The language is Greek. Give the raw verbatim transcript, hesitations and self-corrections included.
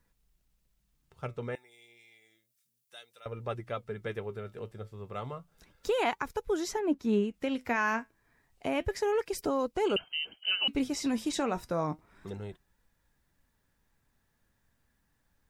χαρτωμένη time travel, bandicap, περιπέτεια, ό,τι είναι αυτό το πράγμα. Και αυτά που ζήσαν εκεί τελικά ε, έπαιξε ρόλο και στο τέλος. Υπήρχε συνοχή σε όλο αυτό. Εννοείται.